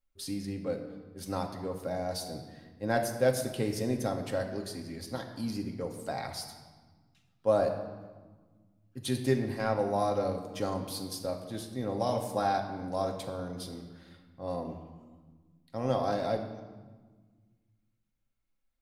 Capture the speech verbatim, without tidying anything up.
looks easy, but it's not to go fast. And and that's that's the case anytime a track looks easy. It's not easy to go fast, but it just didn't have a lot of jumps and stuff. Just, you know, a lot of flat and a lot of turns. And um, I don't know. I, I